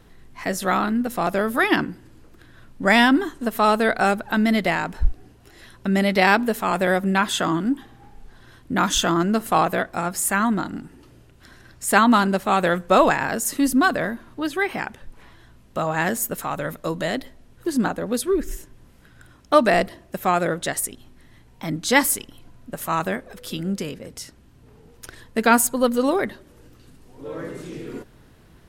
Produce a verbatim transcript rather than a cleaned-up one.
Hezron, the father of Ram. Ram, the father of Amminadab. Amminadab, the father of Nahshon. Nahshon, the father of Salmon. Salmon, the father of Boaz, whose mother was Rahab. Boaz, the father of Obed, whose mother was Ruth. Obed, the father of Jesse. And Jesse, the father of King David. The Gospel of the Lord. Glory to you.